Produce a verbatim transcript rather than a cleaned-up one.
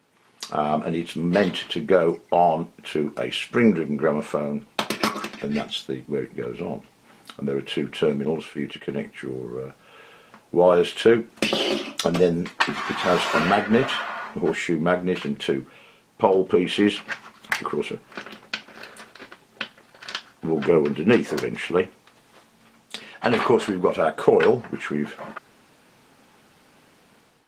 um, and it's meant to go on to a spring-driven gramophone, and that's the where it goes on. And there are two terminals for you to connect your uh, wires to, and then it has a magnet, a horseshoe magnet, and two pole pieces. Of course, will go underneath eventually. And of course we've got our coil, which we've